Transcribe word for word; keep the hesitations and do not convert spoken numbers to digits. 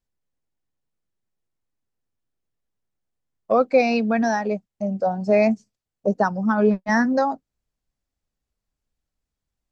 Ok, bueno, dale. Entonces, estamos hablando.